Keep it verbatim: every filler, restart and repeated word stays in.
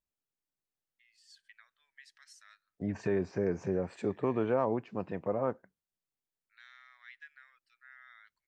Isso, final do mês passado. E você você- você já assistiu tudo já? A última temporada? Não, ainda não. Eu tô na.